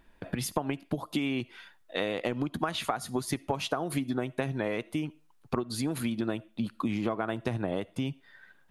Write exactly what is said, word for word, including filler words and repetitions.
Principalmente porque é, é muito mais fácil você postar um vídeo na internet, produzir um vídeo na, e jogar na internet,